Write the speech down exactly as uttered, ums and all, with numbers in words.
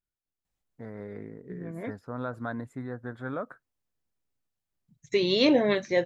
Eh, Ujú. ¿se- ¿son las manecillas del reloj? Sí, las manecillas